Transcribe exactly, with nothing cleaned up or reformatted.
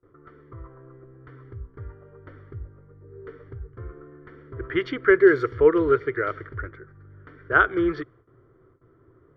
The P E C H printer is a photolithographic printer. That means